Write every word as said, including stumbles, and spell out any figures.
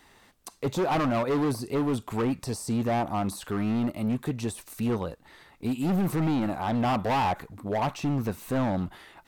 it just, I don't know, it was it was great to see that on screen, and you could just feel it. Even for me, and I'm not black, watching the film,